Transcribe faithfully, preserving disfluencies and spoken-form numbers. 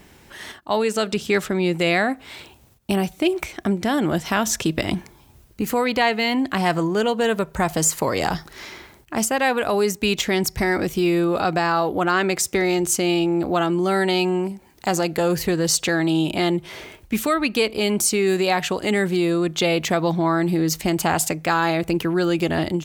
Always love to hear from you there. And I think I'm done with housekeeping. Before we dive in, I have a little bit of a preface for you. I said I would always be transparent with you about what I'm experiencing, what I'm learning as I go through this journey. And before we get into the actual interview with Jay Trebelhorn, who is a fantastic guy, I think you're really going to enjoy